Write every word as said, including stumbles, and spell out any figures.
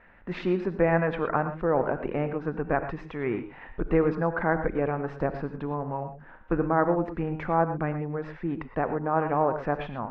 The sheaves of banners were unfurled at the angles of the baptistery, but there was no carpet yet on the steps of the Duomo, for the marble was being trodden by numerous feet that were not at all exceptional.